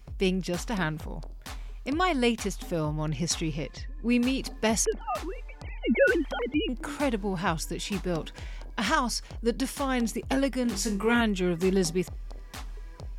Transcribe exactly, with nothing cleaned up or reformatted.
being just a handful. In my latest film on History Hit, we meet Bess' incredible house that she built, a house that defines the elegance and grandeur of the Elizabethan